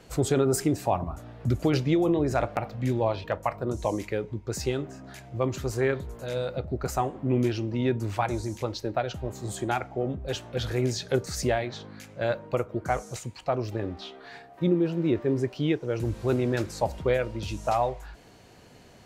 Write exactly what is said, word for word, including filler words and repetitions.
Funciona da seguinte forma. Depois de eu analisar a parte biológica, a parte anatómica do paciente, vamos fazer uh, a colocação no mesmo dia de vários implantes dentários que vão funcionar como as, as raízes artificiais uh, para colocar, a suportar os dentes. E no mesmo dia temos aqui, através de um planeamento de software digital,